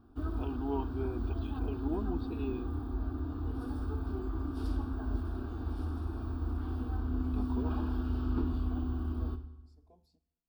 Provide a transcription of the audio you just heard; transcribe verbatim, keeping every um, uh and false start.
Un joueur versus un joueur ou c'est... D'accord.